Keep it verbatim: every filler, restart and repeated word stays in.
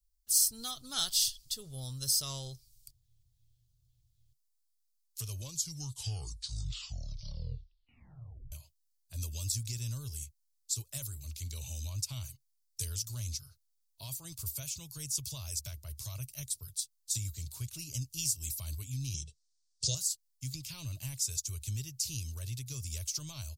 It's not much to warm the soul. For the ones who work hard to ensure that. And the ones who get in early so everyone can go home on time. There's Grainger, offering professional-grade supplies backed by product experts so you can quickly and easily find what you need. Plus, you can count on access to a committed team ready to go the extra mile